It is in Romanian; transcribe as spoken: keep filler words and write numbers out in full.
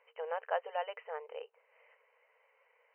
gestionat cazul Alexandrei.